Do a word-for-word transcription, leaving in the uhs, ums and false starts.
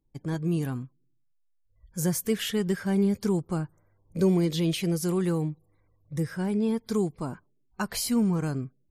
над миром. Застывшее дыхание трупа, думает женщина за рулем. Дыхание трупа. Оксюморон.